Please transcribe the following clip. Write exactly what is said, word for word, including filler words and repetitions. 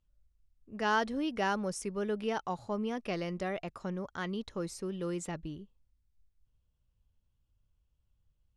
গা ধুই গা মচিবলগীয়া অসমীয়া কেলেণ্ডাৰ এখনো আনি থৈছো লৈ যাবি